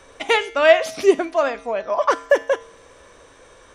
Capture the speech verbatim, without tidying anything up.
Esto es tiempo de juego.